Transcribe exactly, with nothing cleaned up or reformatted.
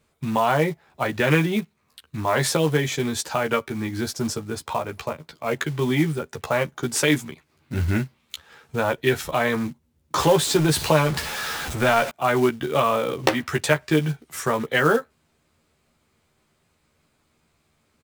My identity, my salvation is tied up in the existence of this potted plant. I could believe that the plant could save me. Mm-hmm. That if I am close to this plant, that I would uh, be protected from error.